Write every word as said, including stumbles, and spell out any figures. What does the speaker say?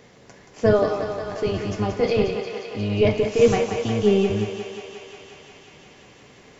So, so if it's my turn, eh, you have to play my cooking game.